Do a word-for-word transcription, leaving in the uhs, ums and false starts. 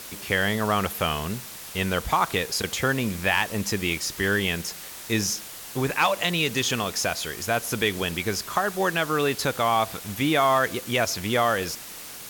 carrying around a phone in their pocket. So turning that into the experience is without any additional accessories. That's the big win, because cardboard never really took off. V R, yes, V R is